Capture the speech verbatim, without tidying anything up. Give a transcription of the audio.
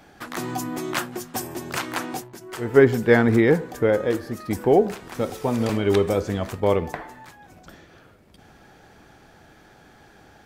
Reversion down here to our eight sixty-four, so that's one millimeter we're buzzing off the bottom.